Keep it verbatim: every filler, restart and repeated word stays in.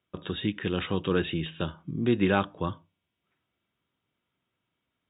fatto sì che la ciotola esista. Vedi l'acqua?